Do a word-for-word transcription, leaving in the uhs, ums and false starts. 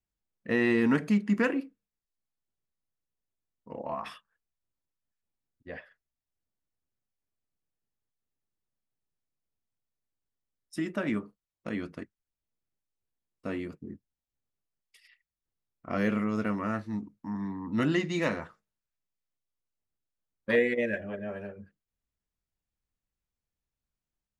Eh, ¿no es Katy Perry? Oh, ya. Sí, está vivo. Está vivo, está vivo. Está vivo, está vivo. A ver, otra más. Mm, no es Lady Gaga. Buena, buena, buena.